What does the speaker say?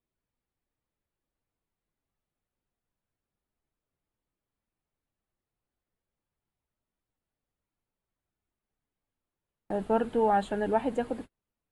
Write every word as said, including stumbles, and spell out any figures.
برضو عشان الواحد ياخد